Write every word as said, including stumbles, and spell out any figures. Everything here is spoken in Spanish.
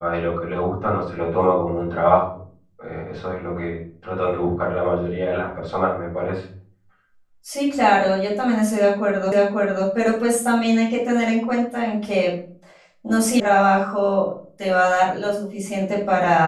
y lo que le gusta no se lo toma como un trabajo. Eh, eso es lo que tratan de buscar la mayoría de las personas, me parece. Sí, claro, yo también estoy de acuerdo, de acuerdo, pero pues también hay que tener en cuenta en que no si el trabajo te va a dar lo suficiente para